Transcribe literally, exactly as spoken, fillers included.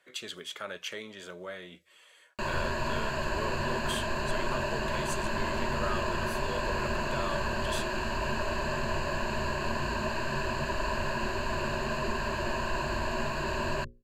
pictures which kind of changes the way uh, the, the world looks. So you have bookcases moving around and the floor going up and down. And just